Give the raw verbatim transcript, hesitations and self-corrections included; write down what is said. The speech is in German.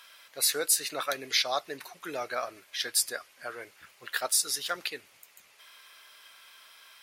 Das hört sich nach einem Schaden im Kugellager an, schätzte Aaron und kratzte sich am Kinn.